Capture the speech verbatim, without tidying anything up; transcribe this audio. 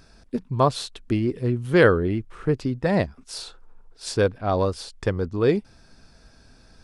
"It must be a very pretty dance," said Alice timidly.